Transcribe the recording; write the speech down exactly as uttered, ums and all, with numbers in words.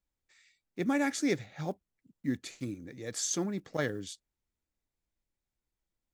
It might actually have helped your team that you had so many players